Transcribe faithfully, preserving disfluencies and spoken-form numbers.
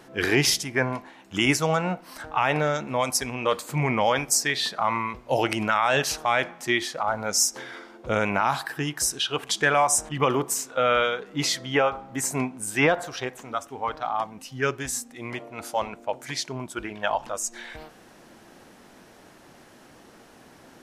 richtigen Lesungen. Eine neunzehnhundertfünfundneunzig am Originalschreibtisch eines äh, Nachkriegsschriftstellers. Lieber Lutz, äh, ich, wir wissen sehr zu schätzen, dass du heute Abend hier bist, inmitten von Verpflichtungen, zu denen ja auch das